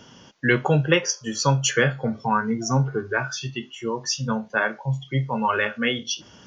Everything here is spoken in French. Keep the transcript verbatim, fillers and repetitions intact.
Le complexe du sanctuaire comprend un exemple d'architecture occidentale construit pendant l'ère Meiji.